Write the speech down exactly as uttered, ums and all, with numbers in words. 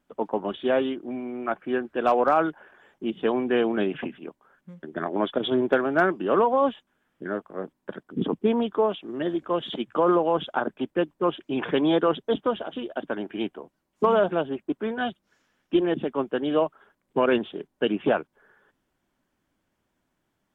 o como si hay un accidente laboral y se hunde un edificio. En algunos casos intervendrán biólogos, recursos químicos, médicos, psicólogos, arquitectos, ingenieros, esto es así hasta el infinito. Todas las disciplinas tienen ese contenido forense, pericial.